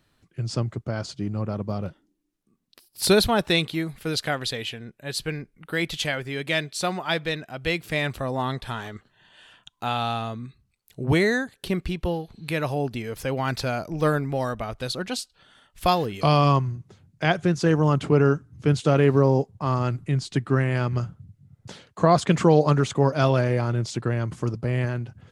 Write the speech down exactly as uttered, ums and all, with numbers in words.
in some capacity, no doubt about it. So I just want to thank you for this conversation. It's been great to chat with you. Again, some I've been a big fan for a long time. Um, where can people get a hold of you if they want to learn more about this or just follow you? Um, at Vince Averill on Twitter, Vince.Averill on Instagram, Cross Control underscore L A on Instagram for the band.